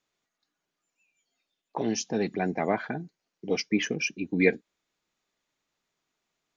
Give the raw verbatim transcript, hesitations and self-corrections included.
Consta de planta baja, dos pisos y cubierta.